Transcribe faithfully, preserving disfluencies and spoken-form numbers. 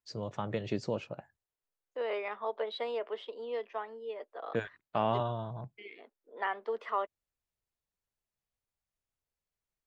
这么方便的去做出来。对，然后本身也不是音乐专业的，对哦，对，难度挑